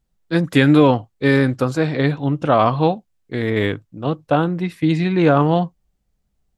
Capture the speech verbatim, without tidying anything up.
Entiendo. Eh, entonces es un trabajo eh, no tan difícil, digamos,